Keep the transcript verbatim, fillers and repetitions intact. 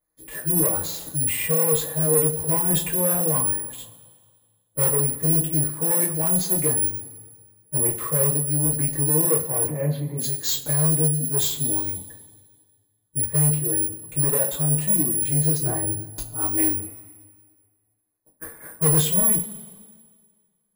to us and show us how it applies to our lives. Father, we thank you for it once again, and we pray that you would be glorified as it is expounded this morning. We thank you and commit our time to you in Jesus' name. Amen. Well, this morning